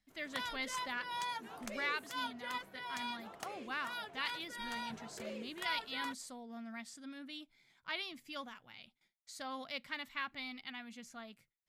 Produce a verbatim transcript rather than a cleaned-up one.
If there's a twist that grabs me enough that I'm like, oh wow, that is really interesting. Maybe I am sold on the rest of the movie. I didn't feel that way. So it kind of happened and I was just like,